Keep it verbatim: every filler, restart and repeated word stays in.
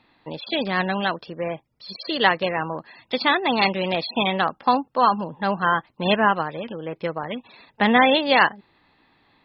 ရှစ်ရာနှုန်းလောက်အထိပဲရှိလာခဲ့တာမို့တခြားနိုင်ငံတွေနဲ့ရှင်ရင်တော့ဖုံးပွားမှုနှုန်းဟာနည်းပါးပါတယ်လို့လည်းပြောပါတယ်။ဘဏ္ဍာရေးအရ